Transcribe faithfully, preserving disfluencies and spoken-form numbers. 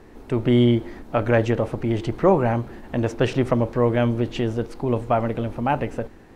to be a graduate of a PhD program, and especially from a program which is at School of Biomedical Informatics.